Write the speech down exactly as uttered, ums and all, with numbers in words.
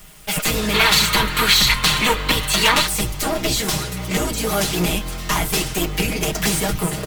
Style mélange, instant push. L'eau pétillante, c'est ton bijou. L'eau du robinet, avec des bulles et prises au goût.